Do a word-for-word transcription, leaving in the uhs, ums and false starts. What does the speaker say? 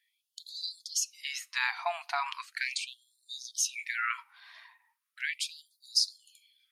This is the hometown of country music singer Gretchen Wilson.